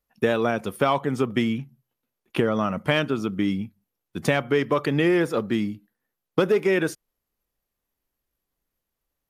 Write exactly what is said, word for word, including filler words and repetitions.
The Atlanta Falcons a B. The Carolina Panthers a B. The Tampa Bay Buccaneers a B. But they gave us